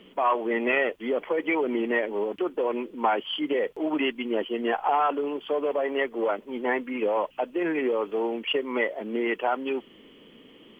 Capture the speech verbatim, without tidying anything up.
ပါဝင်တဲ့ဒီအဖွဲ့ချုပ်အနေနဲ့ဟိုတွတ်တော်မှာရှိတဲ့ဥပဒေပညာရှင်များအားလုံးစောစောပိုင်းနဲ့ကိုကညှိနှိုင်းပြီးတော့အသင့်လျော်ဆုံးဖြစ်မဲ့အနေအထားမျိုး